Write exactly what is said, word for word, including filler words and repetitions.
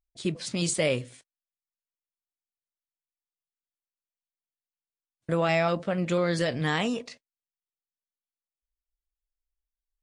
Keeps me safe. Do I open doors at night?